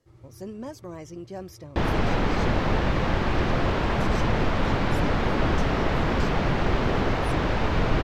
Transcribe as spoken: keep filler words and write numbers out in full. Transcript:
And mesmerizing gemstones.